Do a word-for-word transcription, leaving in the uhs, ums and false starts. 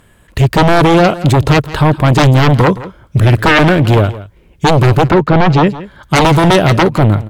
ᱴᱷᱤᱠᱟᱹᱱᱟ ᱨᱮᱭᱟᱜ ᱡᱚᱛᱷᱟᱛ ᱴᱷᱟᱶ ᱯᱟᱸᱡᱟ ᱧᱟᱢ ᱫᱚ ᱵᱷᱤᱲᱠᱟᱹᱣᱟᱱᱟᱜ ᱜᱮᱭᱟ ᱾ ᱤᱧ ᱵᱷᱟᱵᱤᱛᱚᱜ ᱠᱟᱱᱟ ᱡᱮ ᱟᱞᱮ ᱫᱚᱞᱮ ᱟᱫᱚᱜ ᱠᱟᱱᱟ ᱾